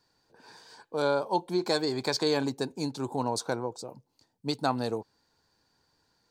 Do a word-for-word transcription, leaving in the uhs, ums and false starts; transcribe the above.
Och vilka är vi? Vi kanske ska ge en liten introduktion av oss själva också. Mitt namn är Robert.